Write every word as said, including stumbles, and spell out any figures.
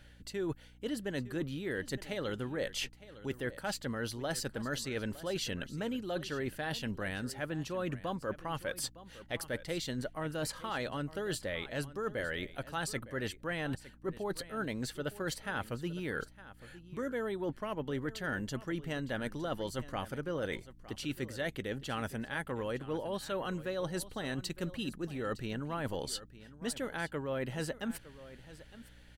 Two, it has been a good year to tailor the rich. With their customers less at the mercy of inflation, many luxury fashion brands have enjoyed bumper profits. Expectations are thus high on Thursday as Burberry, a classic British brand, reports earnings for the first half of the year. Burberry will probably return to pre-pandemic levels of profitability. The chief executive, Jonathan Akeroyd, will also unveil his plan to compete with European rivals. Mister Akeroyd has emphasized